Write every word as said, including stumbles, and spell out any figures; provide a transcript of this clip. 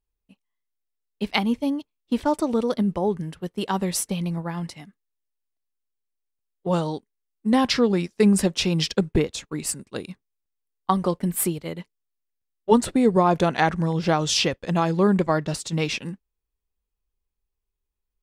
If anything, he felt a little emboldened with the others standing around him. Well, naturally, things have changed a bit recently, Uncle conceded. Once we arrived on Admiral Zhao's ship and I learned of our destination,